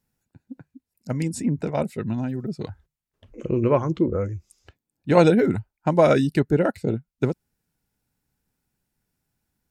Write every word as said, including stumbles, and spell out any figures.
Jag minns inte varför, men han gjorde så. Jag undrar vad han tog vägen. Ja, eller hur? Han bara gick upp i rök för det var